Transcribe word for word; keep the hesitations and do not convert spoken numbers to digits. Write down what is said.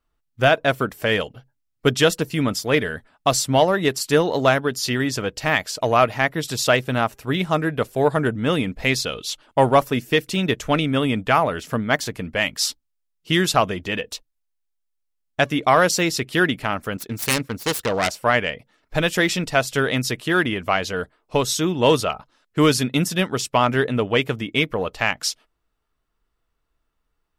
That effort failed. But just a few months later, a smaller yet still elaborate series of attacks allowed hackers to siphon off three hundred to four hundred million pesos, or roughly fifteen to twenty million dollars from Mexican banks. Here's how they did it. At the R S A Security Conference in San Francisco last Friday, penetration tester and security advisor Josu Loza, who was an incident responder in the wake of the April attacks,